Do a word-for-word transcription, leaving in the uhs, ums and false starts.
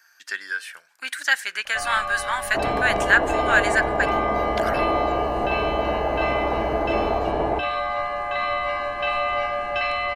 Hospitalisation. Oui, tout à fait. Dès qu'elles ont un besoin, en fait, on peut être là pour euh, les accompagner. Voilà.